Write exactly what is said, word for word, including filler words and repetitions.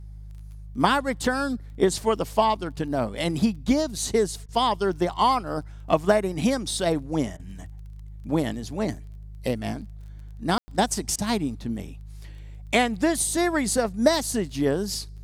My return is for the Father to know. And he gives his Father the honor of letting him say when. When is when. Amen. Now, that's exciting to me. And this series of messages